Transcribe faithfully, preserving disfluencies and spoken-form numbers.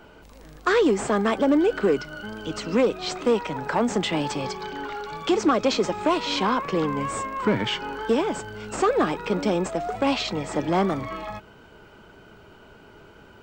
I use Sunlight Lemon Liquid. It's rich, thick and concentrated. Gives my dishes a fresh, sharp cleanness. Fresh? Yes. Sunlight contains the freshness of lemon.